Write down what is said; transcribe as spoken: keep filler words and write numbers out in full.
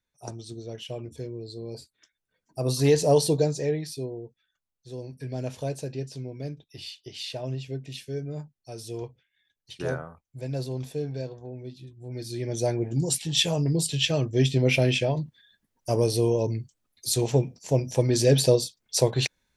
haben so gesagt, schauen den Film oder sowas. Aber so jetzt auch so ganz ehrlich, so, so in meiner Freizeit jetzt im Moment, ich, ich schaue nicht wirklich Filme. Also ich glaube, Ja. wenn da so ein Film wäre, wo, mich, wo mir so jemand sagen würde, du musst den schauen, du musst den schauen, würde ich den wahrscheinlich schauen. Aber so, ähm, so von, von, von mir selbst aus zocke ich